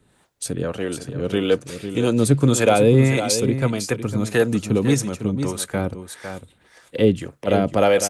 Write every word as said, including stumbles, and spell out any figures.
Sería horrible, sería horrible. Y no, no se conocerá de históricamente personas que hayan dicho lo mismo, de pronto buscar ello para, para ver